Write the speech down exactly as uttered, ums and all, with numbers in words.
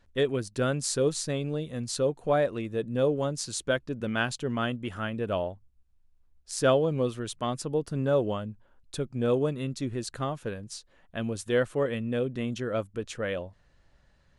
It was done so sanely and so quietly that no one suspected the mastermind behind it all. Selwyn was responsible to no one, took no one into his confidence, and was therefore in no danger of betrayal.